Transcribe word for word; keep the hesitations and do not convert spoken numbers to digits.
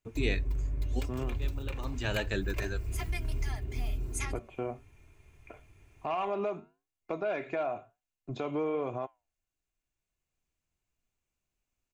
होती है वो गेम मतलब हम ज्यादा खेलते थे तब। अच्छा हाँ मतलब पता है क्या, जब हम